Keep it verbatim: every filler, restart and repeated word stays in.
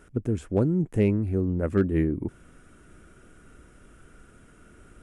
But there's one thing he'll never do.